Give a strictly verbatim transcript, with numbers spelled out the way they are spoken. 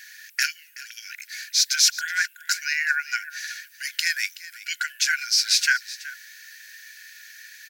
like it's described clear in the beginning, Book of Genesis, chapter